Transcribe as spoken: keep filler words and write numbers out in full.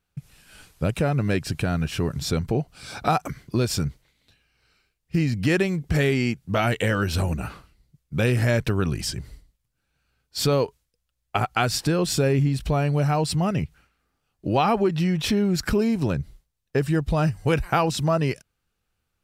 That kind of makes it kind of short and simple. Uh, listen, he's getting paid by Arizona. They had to release him. So I, I still say he's playing with house money. Why would you choose Cleveland if you're playing with house money?